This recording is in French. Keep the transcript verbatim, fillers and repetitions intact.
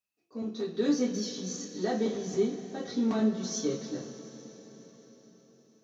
Compte deux édifices labellisés Patrimoine du siècle.